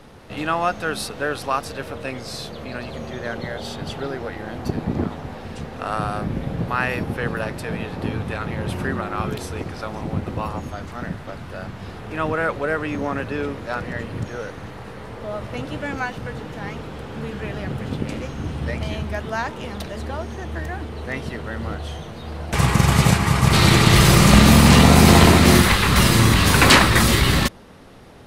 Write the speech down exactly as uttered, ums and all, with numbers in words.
You know what? There's there's lots of different things you know you can do down here. It's, it's really what you're into. You know, um, my favorite activity to do down here is free run, obviously, because I want to win the Baja five hundred. But uh, you know, whatever whatever you want to do down here, you can do it. Well, thank you very much for your time. We really appreciate it. Thank you. And good luck. And let's go to the free run. Thank you very much.